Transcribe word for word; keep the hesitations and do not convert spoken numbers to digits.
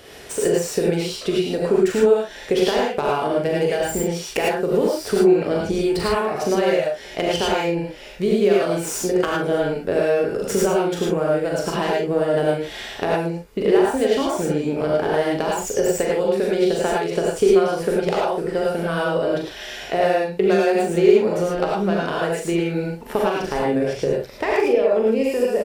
Es ist für mich durch eine Kultur gestaltbar und wenn wir das nicht ganz bewusst tun und jeden Tag aufs Neue entscheiden, wie wir uns mit anderen äh, zusammentun wollen, wie wir uns verhalten wollen, dann ähm, lassen wir Chancen liegen und allein das ist der Grund für mich, weshalb ich das Thema so für mich aufgegriffen habe und äh, in meinem ganzen Leben und somit auch in meinem Arbeitsleben vorantreiben möchte. Danke dir und wie ist es